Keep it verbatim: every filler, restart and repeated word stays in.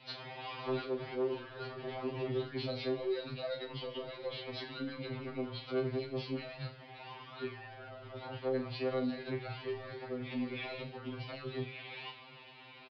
La sierra eléctrica, por el comunicado por los audios.